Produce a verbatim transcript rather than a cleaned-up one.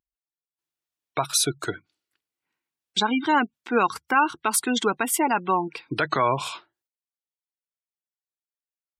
Parce que. J'arriverai un peu en retard parce que je dois passer à la banque. D'accord.